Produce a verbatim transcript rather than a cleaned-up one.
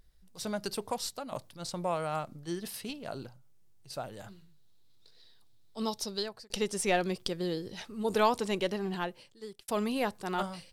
Och som jag inte tror kostar något, men som bara blir fel i Sverige. Mm. Och något som vi också kritiserar mycket, vi moderater tänker, det är den här likformigheten. Att